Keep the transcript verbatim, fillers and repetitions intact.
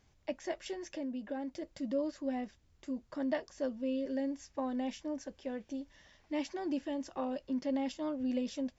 Exceptions can be granted to those who have to conduct surveillance for national security national defence or international relations